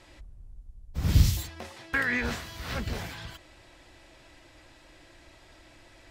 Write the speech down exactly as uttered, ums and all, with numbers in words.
There he is. Okay.